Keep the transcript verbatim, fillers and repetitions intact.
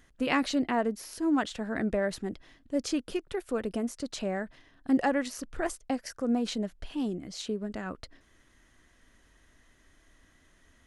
The action added so much to her embarrassment that she kicked her foot against a chair and uttered a suppressed exclamation of pain as she went out.